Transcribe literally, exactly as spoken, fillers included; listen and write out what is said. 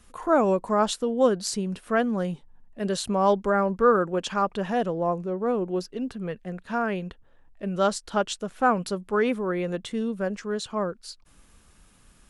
crow across the woods seemed friendly, and a small brown bird which hopped ahead along the road was intimate and kind, and thus touched the founts of bravery in the two venturous hearts.